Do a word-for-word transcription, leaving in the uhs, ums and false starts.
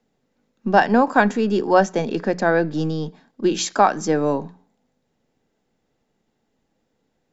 But no country did worse than Equatorial Guinea, which scored zero.